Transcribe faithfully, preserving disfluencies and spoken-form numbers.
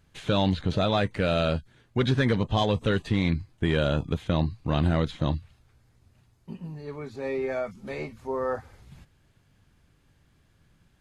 films because I like. Uh, what'd you think of Apollo thirteen? The uh, the film, Ron Howard's film. It was a uh, made for